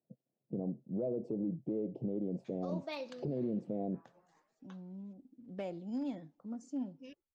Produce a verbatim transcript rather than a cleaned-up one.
you know, relatively big Canadians fan. Ou Belinha. Canadians fan. Hum, Belinha? Como assim?